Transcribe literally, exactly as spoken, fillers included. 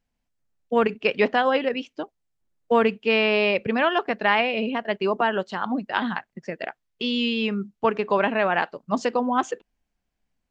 porque yo he estado ahí y lo he visto, porque primero lo que trae es atractivo para los chamos y tal, ajá, etcétera. Y porque cobras re barato. No sé cómo hace,